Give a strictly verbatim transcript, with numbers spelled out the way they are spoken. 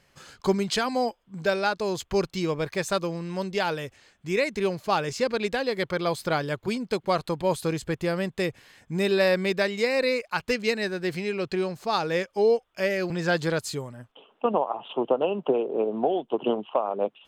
Cominciamo dal lato sportivo, perché è stato un mondiale direi trionfale sia per l'Italia che per l'Australia, quinto e quarto posto rispettivamente nel medagliere. A te viene da definirlo trionfale o è un'esagerazione? No, no, assolutamente eh, molto trionfale.